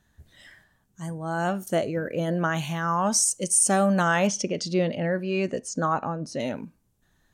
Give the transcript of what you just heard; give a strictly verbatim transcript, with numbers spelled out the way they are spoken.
I love that you're in my house. It's so nice to get to do an interview that's not on Zoom.